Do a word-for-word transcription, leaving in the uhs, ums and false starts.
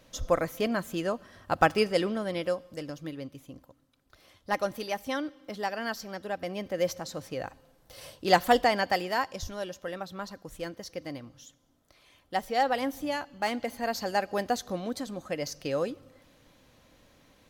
por recién nacido a partir del uno de enero del dos mil veinticinco. La conciliación es la gran asignatura pendiente de esta sociedad y la falta de natalidad es uno de los problemas más acuciantes que tenemos. La ciudad de Valencia va a empezar a saldar cuentas con muchas mujeres que hoy